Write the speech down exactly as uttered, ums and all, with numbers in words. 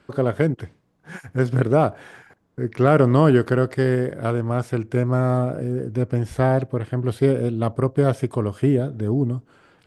que la gente. Es verdad. Eh, Claro, no, yo creo que además el tema eh, de pensar, por ejemplo, sí, eh, la propia psicología de uno.